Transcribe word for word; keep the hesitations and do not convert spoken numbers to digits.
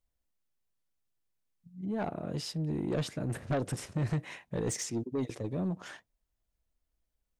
Ya şimdi yaşlandık artık. Öyle eskisi gibi değil tabii ama